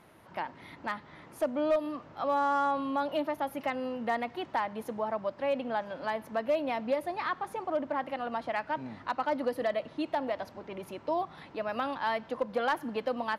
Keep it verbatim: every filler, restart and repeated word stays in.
Nah, sebelum uh, menginvestasikan dana kita di sebuah robot trading dan lain sebagainya, biasanya apa sih yang perlu diperhatikan oleh masyarakat? Hmm. Apakah juga sudah ada hitam di atas putih di situ yang memang uh, cukup jelas begitu mengatakan